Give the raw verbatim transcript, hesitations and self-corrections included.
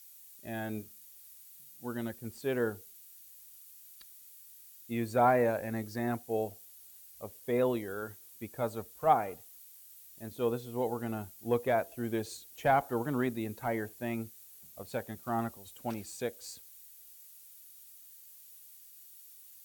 And we're going to consider Uzziah an example of failure because of pride. And so this is what we're going to look at through this chapter. We're going to read the entire thing of Second Chronicles twenty-six.